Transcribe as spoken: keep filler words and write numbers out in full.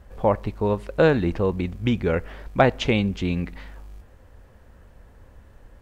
particles a little bit bigger by changing